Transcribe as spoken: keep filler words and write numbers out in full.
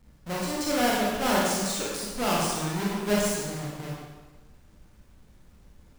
Not until I have applied some strips of plaster and not the rest of the number.